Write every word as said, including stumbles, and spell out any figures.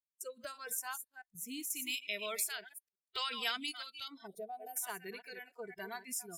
चौदा वर्सा Zee cine एवॉर्ड्सांत तो यामी गौतम हाच्या वांगडा सादरीकरण करतना दिसलो.